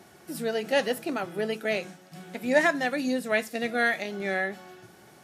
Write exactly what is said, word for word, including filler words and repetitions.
This is really good. This came out really great. If you have never used rice vinegar in your